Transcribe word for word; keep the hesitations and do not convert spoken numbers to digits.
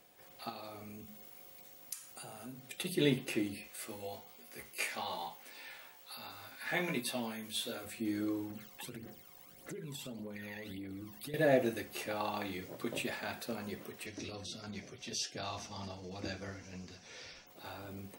um, uh, particularly key for the car. Uh, how many times have you sort of driven somewhere, you get out of the car, you put your hat on, you put your gloves on, you put your scarf on or whatever, and um,